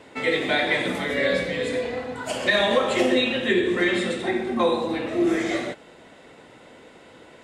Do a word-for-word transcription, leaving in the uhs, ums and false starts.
Getting back into bluegrass music. Now what you need to do, Chris, is take the boat and pull it in.